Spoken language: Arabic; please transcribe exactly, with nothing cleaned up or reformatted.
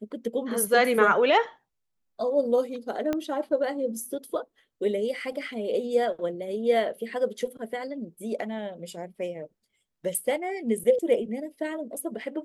ممكن تكون بتهزري، بالصدفة. معقولة؟ اه والله، فانا مش عارفة بقى هي بالصدفة ولا هي حاجة حقيقية ولا هي في حاجة بتشوفها فعلا، دي انا مش عارفاها. بس انا نزلته لان انا فعلا اصلا بحب